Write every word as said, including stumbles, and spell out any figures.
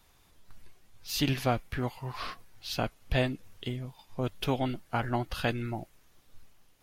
Silva purge sa peine et retourne à l'entraînement.